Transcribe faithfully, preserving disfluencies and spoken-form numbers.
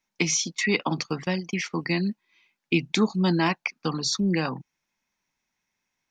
est situé entre Waldifogen et Durmenach dans le Sundgau.